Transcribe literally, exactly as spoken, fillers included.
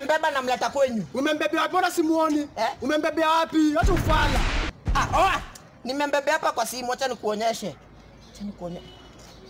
Mbeba namleta kwenyu. Umembebea wapi? Mbona simuoni? Eh? Umembebea wapi? Acha ufala. Ah, oh. Nimembebea hapa kwa simu, acha nikuonyeshe. Acha nikuonyeshe.